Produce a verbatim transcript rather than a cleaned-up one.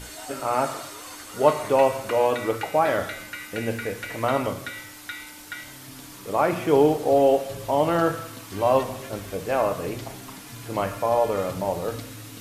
Ask, what doth God require in the fifth commandment? That I show all honour, love and fidelity to my father and mother,